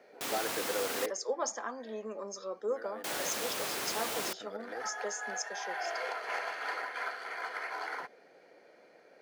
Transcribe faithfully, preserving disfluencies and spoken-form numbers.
Das oberste Anliegen unserer Bürger, das Recht auf Sozialversicherung, ist bestens geschützt.